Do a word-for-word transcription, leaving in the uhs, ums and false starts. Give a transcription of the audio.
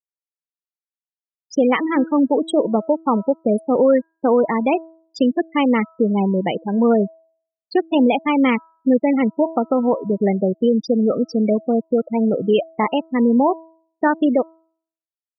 Triển lãm hàng không vũ trụ và quốc phòng quốc tế Seoul, Seoul a đếch, chính thức khai mạc từ ngày mười bảy tháng mười. Trước thềm lễ khai mạc, người dân Hàn Quốc có cơ hội được lần đầu tiên chiêm ngưỡng chiến đấu cơ siêu thanh nội địa ta F hai mươi mốt do phi đội